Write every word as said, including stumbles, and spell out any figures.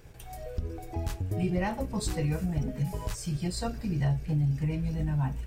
Liberado posteriormente, siguió su actividad en el gremio de navales.